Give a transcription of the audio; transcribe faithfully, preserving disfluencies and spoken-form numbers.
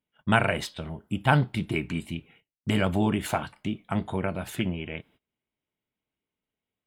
ma restano i tanti debiti dei lavori fatti ancora da finire.